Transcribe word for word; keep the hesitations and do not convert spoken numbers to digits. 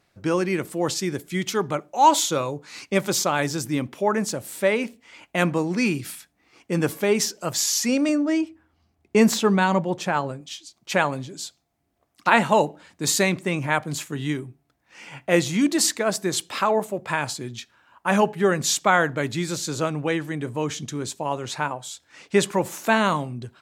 ability to foresee the future, but also emphasizes the importance of faith and belief in the face of seemingly insurmountable challenges. challenges. I hope the same thing happens for you. As you discuss this powerful passage, I hope you're inspired by Jesus' unwavering devotion to his Father's house, his profound